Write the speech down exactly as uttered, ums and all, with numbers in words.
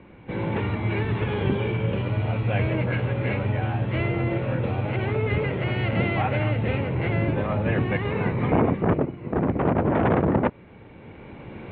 That's actually perfect. The other guys. Why they don't see it? They're fixing that.